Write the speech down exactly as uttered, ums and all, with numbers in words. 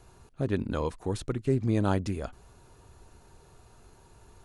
I didn't know, of course, but it gave me an idea.